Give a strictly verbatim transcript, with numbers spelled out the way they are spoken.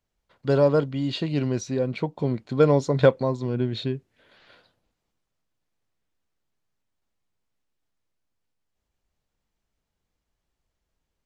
Beraber bir işe girmesi yani çok komikti. Ben olsam yapmazdım öyle bir şey.